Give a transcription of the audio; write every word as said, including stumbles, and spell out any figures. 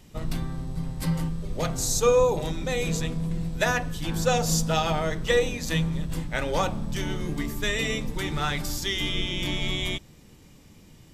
What's so amazing that keeps us stargazing, and what do we think we might see?